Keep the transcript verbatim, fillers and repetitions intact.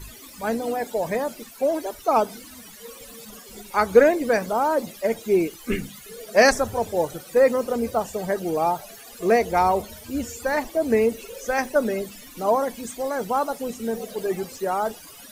mas não é correto com os deputados. A grande verdade é que essa proposta teve uma tramitação regular, legal, e certamente, certamente, na hora que isso for levado a conhecimento do Poder Judiciário,